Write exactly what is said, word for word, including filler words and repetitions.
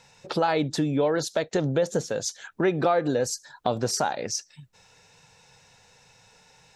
applied to your respective businesses, regardless of the size.